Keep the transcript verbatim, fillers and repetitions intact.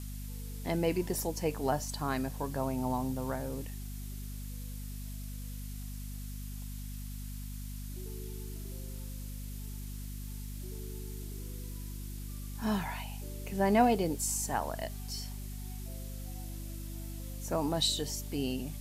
And maybe this will take less time if we're going along the road. Alright, because I know I didn't sell it. So it must just be